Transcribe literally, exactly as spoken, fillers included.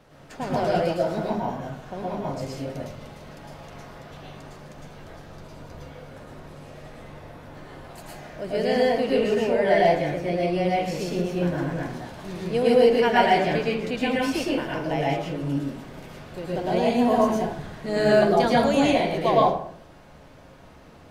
创造了一个很好的、很好的机会。我觉得对这个树儿来讲，现在应该是信心满满的，因为对他来讲，这这张屁卡都来之不易。对，本来以后想，呃，老江波眼这报。